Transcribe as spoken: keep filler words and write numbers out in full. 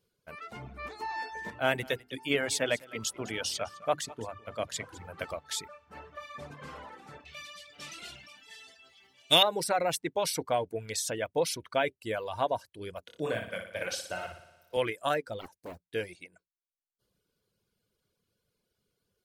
Äänitetty Ear Selectin studiossa kaksituhattakaksikymmentäkaksi. Aamu sarasti possukaupungissa ja possut kaikkialla havahtuivat unenpöpperöstään. Oli aika lähteä töihin.